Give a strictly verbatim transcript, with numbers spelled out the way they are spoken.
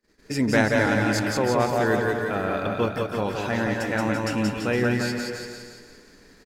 Amazing background. He's co-authored uh, a book called Hiring Talent Team Players.